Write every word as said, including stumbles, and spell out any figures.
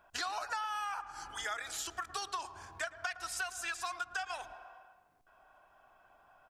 Yona! We are in Super Tutu! Get back to Celsius on the devil!